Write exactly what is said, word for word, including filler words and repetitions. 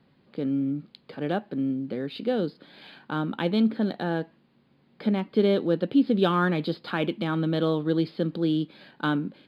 can cut it up, and there she goes. Um, I then con uh, connected it with a piece of yarn. I just tied it down the middle really simply. Um,